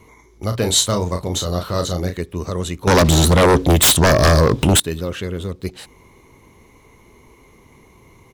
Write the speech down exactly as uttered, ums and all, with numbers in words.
na ten stav, v akom sa nachádzame, keď tu hrozí kolaps zdravotníctva a plus tie ďalšie rezorty.